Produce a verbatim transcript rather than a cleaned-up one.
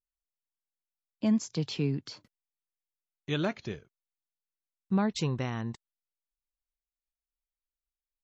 Institute. Elective. Marching band.